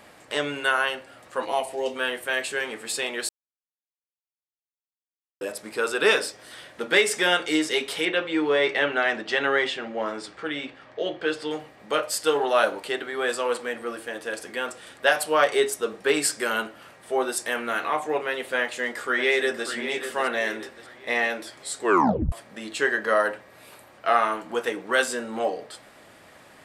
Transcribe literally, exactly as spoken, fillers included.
M nine from Off-World Manufacturing. If you're saying you're that's because it is. The base gun is a K W A M nine, the Generation one. It's a pretty old pistol, but still reliable. K W A has always made really fantastic guns. That's why it's the base gun for this M nine. Off-World Manufacturing created this unique front end and squared off the trigger guard um, with a resin mold.